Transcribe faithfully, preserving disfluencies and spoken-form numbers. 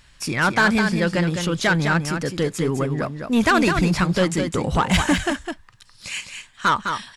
己，然后大天使就跟你说，叫你要记得对自己温柔。你到底平常对自己多坏？好，